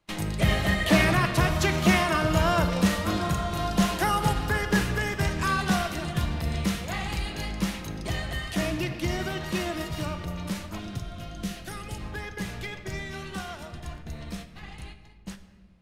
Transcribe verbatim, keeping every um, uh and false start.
Can I touch you? Can I love you? Come on, baby, baby, I love you. Can you give it, give it, go? Come on, baby, give me your love.